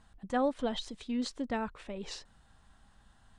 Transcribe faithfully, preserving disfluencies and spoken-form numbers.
A dull flush suffused the dark face.